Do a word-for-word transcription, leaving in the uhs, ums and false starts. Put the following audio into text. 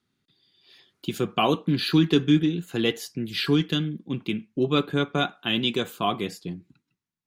Die verbauten Schulterbügel verletzten die Schultern und den Oberkörper einiger Fahrgäste.